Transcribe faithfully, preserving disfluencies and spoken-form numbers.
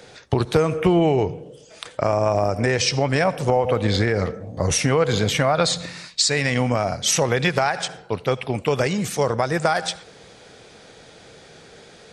Portanto, Uh, neste momento, volto a dizer aos senhores e senhoras, sem nenhuma solenidade, portanto, com toda a informalidade,